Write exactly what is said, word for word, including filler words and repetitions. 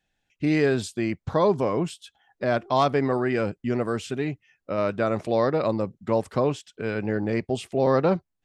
He is the provost at Ave Maria University uh, down in Florida on the Gulf Coast uh, near Naples, Florida.